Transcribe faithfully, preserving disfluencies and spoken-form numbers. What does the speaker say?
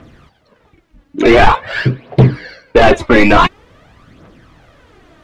Yeah, that's pretty nice.